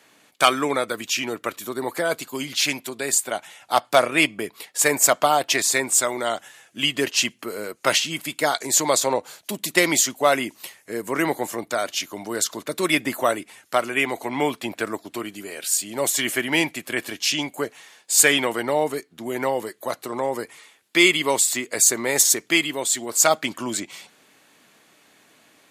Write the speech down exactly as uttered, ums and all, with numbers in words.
tallona da vicino il Partito Democratico, il centrodestra apparrebbe senza pace, senza una leadership eh, pacifica. Insomma, sono tutti temi sui quali eh, vorremmo confrontarci con voi ascoltatori e dei quali parleremo con molti interlocutori diversi. I nostri riferimenti tre tre cinque sei nove nove due nove quattro nove per i vostri sms, per i vostri WhatsApp, inclusi